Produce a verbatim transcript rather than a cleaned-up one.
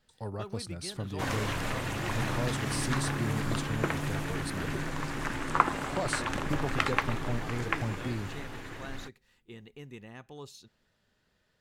or recklessness from the equation, and cars would cease being an instrument of decades later. Plus, people could get from point A to point B. In Indianapolis.